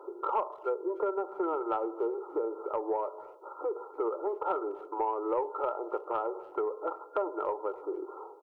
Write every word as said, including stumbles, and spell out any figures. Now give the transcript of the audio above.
The International License Award seeks to encourage more local enterprise to expand overseas.